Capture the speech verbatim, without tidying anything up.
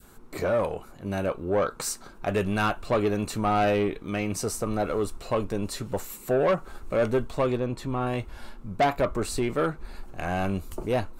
go and that it works. I did not plug it into my main system that it was plugged into before, but I did plug it into my backup receiver, and yeah,